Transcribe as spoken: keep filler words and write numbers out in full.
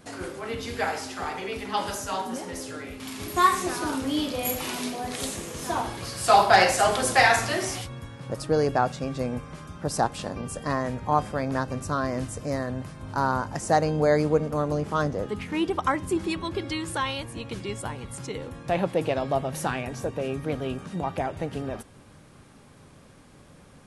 Good. What did you guys try? Maybe you can help us solve this mystery. Fastest one we did was salt. Salt by itself was fastest? It's really about changing perceptions and offering math and science in uh, a setting where you wouldn't normally find it. The creative, artsy people can do science, you can do science too. I hope they get a love of science, that they really walk out thinking that